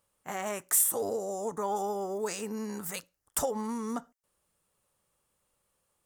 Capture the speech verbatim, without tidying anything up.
Exodo invictum.